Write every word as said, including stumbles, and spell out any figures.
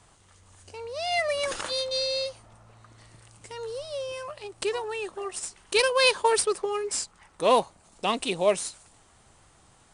Come here, little piggy. Come here and get away, horse. Get away, horse with horns. Go, donkey horse.